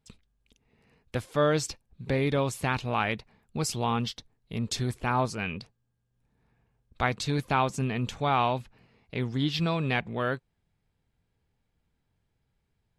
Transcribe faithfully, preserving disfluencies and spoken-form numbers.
The first Beidou satellite was launched in two thousand. By two thousand twelve, a regional network